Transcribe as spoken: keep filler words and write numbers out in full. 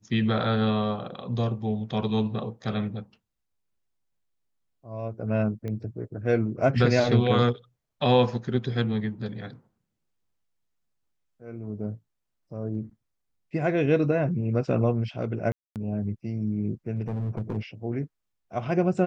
في بقى ضرب ومطاردات بقى والكلام ده. اه تمام، فهمت الفكرة. حلو، اكشن بس يعني وكده. هو اه فكرته حلوة جدا يعني. حلو ده. طيب، في حاجة غير ده يعني، مثلا لو مش حابب الأكشن يعني، في فيلم تاني ممكن ترشحه لي، أو حاجة مثلا